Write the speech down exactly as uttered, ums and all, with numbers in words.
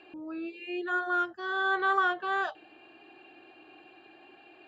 อุ๊ยน่ารักอะน่ารักอะ